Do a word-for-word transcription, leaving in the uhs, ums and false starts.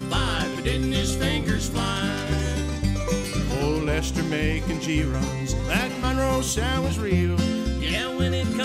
five, but didn't his fingers fly? Old Lester making G-runs, that Monroe sound was real. Yeah, when it comes